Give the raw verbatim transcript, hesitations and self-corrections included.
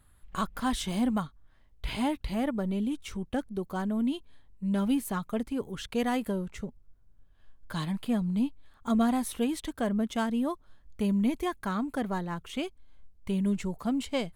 આખા શહેરમાં ઠેર ઠેર બનેલી છૂટક દુકાનોની નવી સાંકળથી ઉશ્કેરાઈ ગયો છું, કારણ કે અમને અમારા શ્રેષ્ઠ કર્મચારીઓ તેમને ત્યાં કામ કરવા લાગશે તેનું જોખમ છે.